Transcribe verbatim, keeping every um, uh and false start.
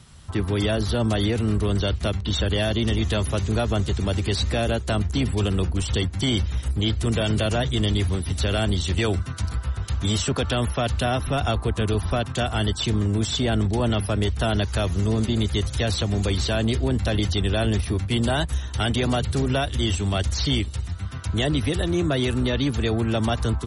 De voyage mahery ny roanjato tapitrisa ariary nandritra amin'ny fahatongavany teto Madagasikara tamin'ity volana Aogositra ity, nitondra ny raharaha eny anivon'ny fitsarana izy ireo. Isokatra amin'ny faritra hafa ankoatrareo faritra any Atsimon'ny Nosy anombohana ny fametahana kavinomby nitetikasa momba izany ho ny tale jeneraly ny fiompiana Andriamatola Lezomatsiro. Ny any ivelany mahery ny arivo ireo olona maty